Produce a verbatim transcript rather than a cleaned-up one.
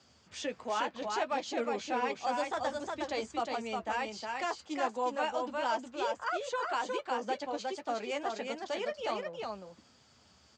Przykład, Przykład, trzeba się trzeba ruszać, ruszać, o zasadach, o zasadach bezpieczeństwa, bezpieczeństwa pamiętać, pamiętać, kaski na głowę, na głowę odblaski, odblaski, a przy okazji poznać jakąś historię naszego tutaj regionu. regionu.